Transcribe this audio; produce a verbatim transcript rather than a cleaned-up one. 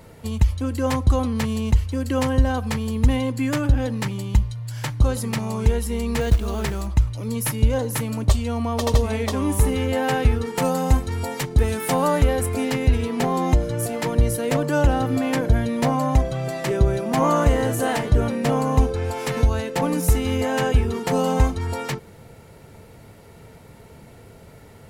You don't call me, you don't love me, maybe you hurt me. Cause moyo zinga tolo, unisiyezi muchiyo mawelo. See how you go, before you skill more. Siboni say you don't love me, earn more. The way more yes I don't know. Why couldn't see how you go.